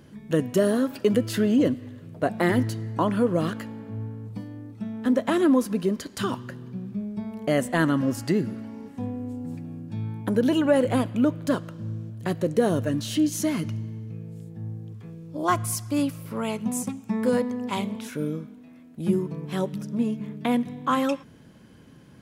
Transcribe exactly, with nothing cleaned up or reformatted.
The dove in the tree and the ant on her rock. And the animals begin to talk, as animals do. And the little red ant looked up at the dove and she said, "Let's be friends, good and true. You helped me and I'll